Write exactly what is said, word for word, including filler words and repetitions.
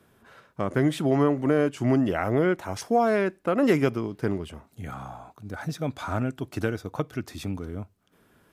백육십오 명분의 주문 양을 다 소화했다는 얘기가 되는 거죠. 이야, 근데 한 시간 반을 또 기다려서 커피를 드신 거예요?